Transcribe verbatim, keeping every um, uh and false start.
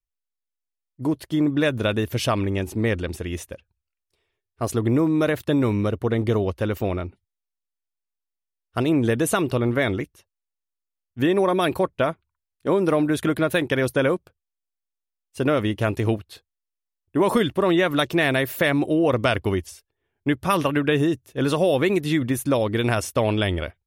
Gutkin bläddrade i församlingens medlemsregister. Han slog nummer efter nummer på den grå telefonen. Han inledde samtalen vänligt. Vi är några man korta. Jag undrar om du skulle kunna tänka dig att ställa upp. Sen övergick han till hot. Du har skyllt på de jävla knäna i fem år, Berkowitz. Nu pallrar du dig hit, eller så har vi inget judiskt lag i den här stan längre.